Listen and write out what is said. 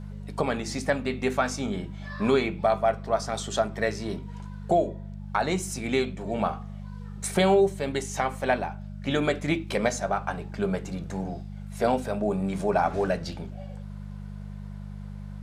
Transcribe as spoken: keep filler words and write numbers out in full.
comme le système de défense ye no e Bavard trois cent soixante-treize ye ko ale sigile duguma fen o fen be sanfɛla la kilomètre kɛmɛ saba ani kilomètre duuru fen o fen bo niveau la bo la jigin